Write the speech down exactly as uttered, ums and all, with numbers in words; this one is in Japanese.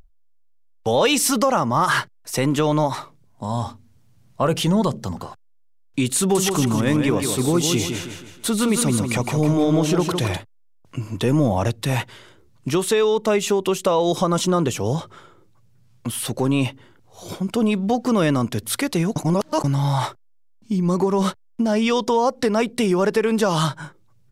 ボイスドラマ、戦場の。ああ、あれ昨日だったのか。五星君の演技はすごいし、鼓さんの脚本も面白くて。でもあれって女性を対象としたお話なんでしょ。そこに本当に僕の絵なんてつけてよくなったかな。今頃内容と合ってないって言われてるんじゃ。